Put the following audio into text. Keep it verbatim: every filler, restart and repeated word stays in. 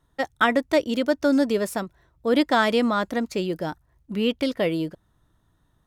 അടുത്ത ഇരുപത്തൊന്നു ദിവസം ഒരു കാര്യം മാത്രം ചെയ്യുക, വീട്ടിൽ കഴിയുക.